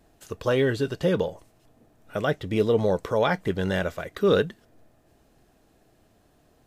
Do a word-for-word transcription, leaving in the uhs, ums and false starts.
The player is at the table. I'd like to be a little more proactive in that if I could.